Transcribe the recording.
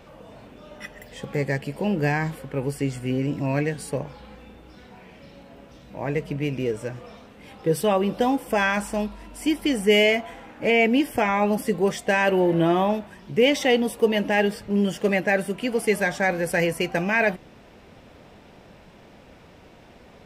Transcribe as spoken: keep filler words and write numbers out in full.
Deixa eu pegar aqui com garfo pra vocês verem, olha só. Olha que beleza. Pessoal, então façam, se fizer, é, me falam se gostaram ou não. Deixa aí nos comentários, nos comentários o que vocês acharam dessa receita maravilhosa.